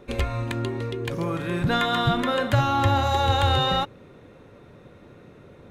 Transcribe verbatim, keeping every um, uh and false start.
Guru Ramdas.